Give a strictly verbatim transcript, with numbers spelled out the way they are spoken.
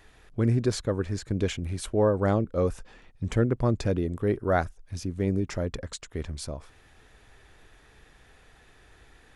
When he discovered his condition, he swore a round oath and turned upon Teddy in great wrath as he vainly tried to extricate himself.